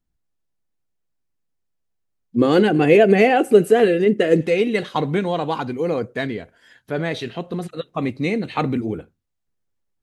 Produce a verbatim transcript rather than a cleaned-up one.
ما انا ما هي ما هي اصلا سهله، لان انت انت قايل لي الحربين ورا بعض، الاولى والثانيه. فماشي، نحط مثلا رقم اتنين الحرب الاولى.